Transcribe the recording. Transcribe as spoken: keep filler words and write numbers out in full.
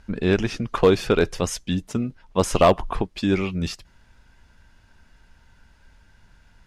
dem ehrlichen Käufer etwas bieten, was Raubkopierer nicht